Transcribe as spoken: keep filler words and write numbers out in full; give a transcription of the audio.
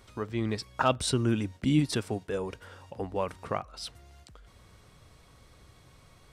reviewing this absolutely beautiful build on World of Kratos.